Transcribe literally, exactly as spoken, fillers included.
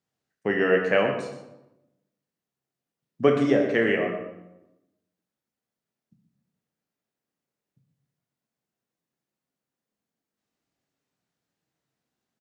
For your account? But yeah, carry on.